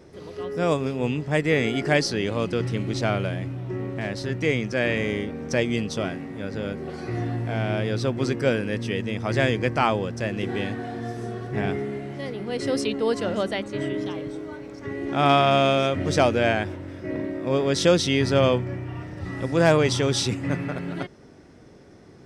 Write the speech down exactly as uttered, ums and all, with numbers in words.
那我们我们拍电影一开始以后都停不下来，哎，是电影在在运转，有时候呃有时候不是个人的决定，好像有个大我在那边，哎。那你会休息多久以后再继续下一部？呃，不晓得，我我休息的时候，我不太会休息。